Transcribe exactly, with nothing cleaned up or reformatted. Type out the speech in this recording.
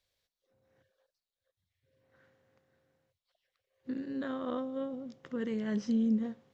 No, pobre gallina.